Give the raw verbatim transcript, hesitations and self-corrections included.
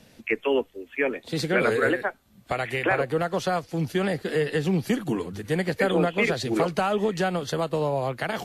que todo funcione. Sí, sí, claro. La naturaleza... Eh... Para que claro. para que una cosa funcione es, es un círculo, tiene que estar una cosa, círculo. Si falta algo ya no se va todo al carajo.